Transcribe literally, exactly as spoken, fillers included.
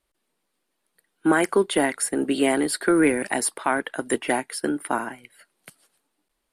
Michael Jackson began his career as part of the Jackson Five.